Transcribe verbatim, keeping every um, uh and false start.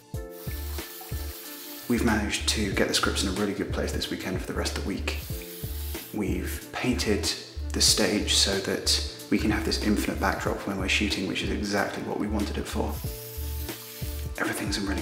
We've managed to get the scripts in a really good place this weekend for the rest of the week. We've painted the stage so that we can have this infinite backdrop when we're shooting, which is exactly what we wanted it for. Everything's in really